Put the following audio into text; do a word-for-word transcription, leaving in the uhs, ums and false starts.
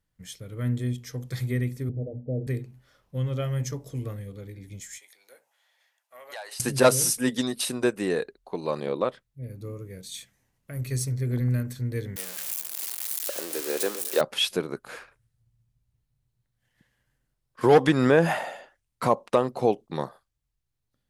yapmışlar. Bence çok da gerekli bir karakter değil. Ona rağmen çok kullanıyorlar ilginç bir şekilde. Ama ben Ya işte kesinlikle Justice League'in içinde diye kullanıyorlar. evet, doğru gerçi. Ben kesinlikle Green Lantern derim ya. Ben de derim yapıştırdık. Robin mi? Kaptan Colt mu?